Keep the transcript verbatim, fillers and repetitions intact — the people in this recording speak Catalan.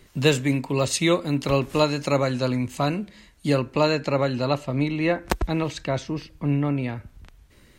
Desvinculació entre el Pla de Treball de l'Infant i el Pla de Treball de la Família en els casos on no n'hi ha.